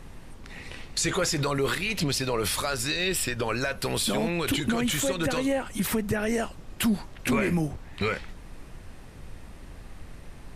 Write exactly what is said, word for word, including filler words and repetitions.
C'est quoi? C'est dans le rythme, c'est dans le phrasé, c'est dans l'attention. Non, tout, tu, non, il, tu faut sens de derrière, temps... il faut être derrière tout, tous ouais. les mots. Ouais.